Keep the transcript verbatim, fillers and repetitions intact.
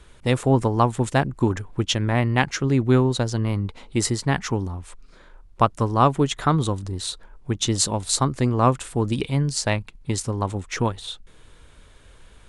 Therefore the love of that good which a man naturally wills as an end is his natural love. But the love which comes of this, which is of something loved for the end's sake, is the love of choice.